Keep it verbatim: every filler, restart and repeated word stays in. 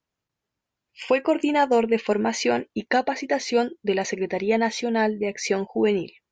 Fue coordinador de formación y capacitación de la Secretaría Nacional de Acción Juvenil.